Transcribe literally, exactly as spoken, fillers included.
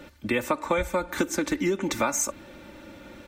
Der Verkäufer kritzelte irgendwas